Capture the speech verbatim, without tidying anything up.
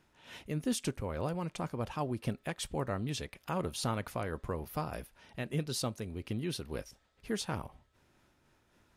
In this tutorial, I want to talk about how we can export our music out of Sonic Fire Pro five and into something we can use it with. Here's how.